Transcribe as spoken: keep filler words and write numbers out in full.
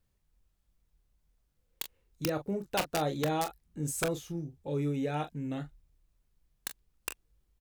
Yakung tata ya insansu oyo ya ina.